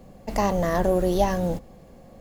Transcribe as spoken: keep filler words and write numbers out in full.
กันนะรู้หรือยัง